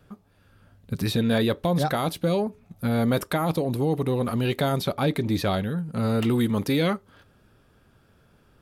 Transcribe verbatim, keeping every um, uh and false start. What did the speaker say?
Het is een uh, Japans ja. kaartspel uh, met kaarten ontworpen door een Amerikaanse icon designer, uh, Louis Mantia.